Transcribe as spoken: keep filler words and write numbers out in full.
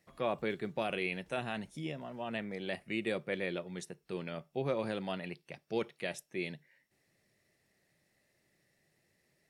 Kaapylkyn pariin tähän hieman vanhemmille videopeleille omistettuun puheohjelmaan, eli podcastiin.